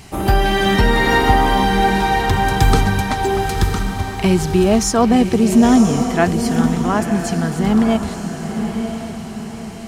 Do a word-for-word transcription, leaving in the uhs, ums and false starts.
S B S odaje priznanje tradicionalnim vlasnicima zemlje